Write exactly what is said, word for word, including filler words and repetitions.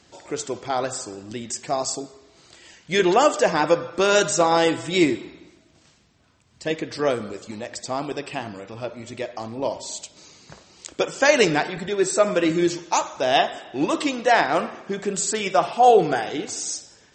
Crystal Palace or Leeds Castle. You'd love to have a bird's eye view. Take a drone with you next time with a camera. It'll help you to get unlost. But failing that, you could do with somebody who's up there looking down, who can see the whole maze,